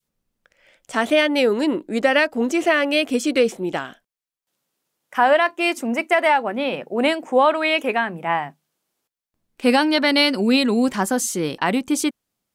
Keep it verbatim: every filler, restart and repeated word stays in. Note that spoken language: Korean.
자세한 내용은 위다락 공지사항에 게시되어 있습니다. 가을 학기 중직자대학원이 오는 구월 오일 개강합니다. 개강 예배는 오일 오후 다섯 시 아르유티씨